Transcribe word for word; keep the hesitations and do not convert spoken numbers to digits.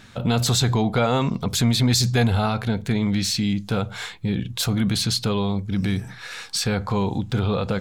na co se koukám a přemýšlím, jestli ten hák, na kterým visí, ta, je, co kdyby se stalo, kdyby se jako utrhl a tak.